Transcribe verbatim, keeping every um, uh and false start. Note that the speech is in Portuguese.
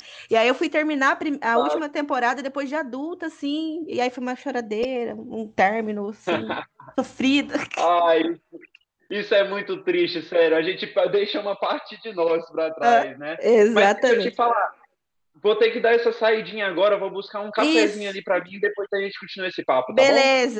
E aí eu fui terminar a, prim- a última temporada depois de adulta, assim, e aí foi uma choradeira, um término, assim, sofrido. Ai, isso é muito triste, sério. A gente pa- deixa uma parte de nós para Ah, trás, né? Mas deixa eu te exatamente. falar, vou ter que dar essa saidinha agora, vou buscar um cafezinho Isso, ali para mim e depois a gente continua esse papo, tá bom? beleza.